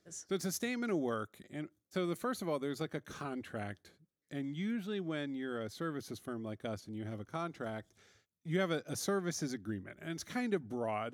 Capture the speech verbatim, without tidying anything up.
So it's a statement of work. And so the first of all, there's like a contract. And usually when you're a services firm like us and you have a contract, you have a, a services agreement. And it's kind of broad.